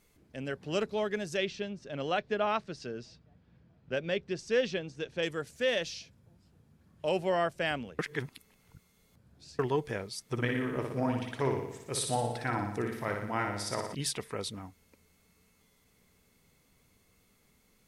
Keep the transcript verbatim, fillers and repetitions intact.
and their political organizations and elected offices that make decisions that favor fish over our family. Mister Lopez, the mayor of Orange Cove, a small town thirty-five miles southeast of Fresno.